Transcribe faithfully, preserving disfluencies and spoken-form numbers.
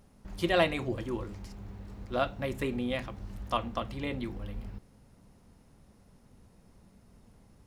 คิดอะไรในหัวอยู่แล้วในซีนนี้ครับตอนตอนที่เล่นอยู่อะไรเงี้ย